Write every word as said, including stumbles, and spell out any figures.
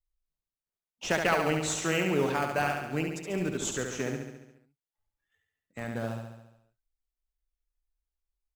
Check out WinkStream. We will have that linked in the description. And uh,